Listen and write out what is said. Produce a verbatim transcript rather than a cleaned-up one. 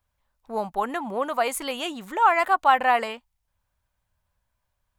உன் பொண்ணு மூணு வயசுலயே இவ்ளோ அழகா பாடுறாளே!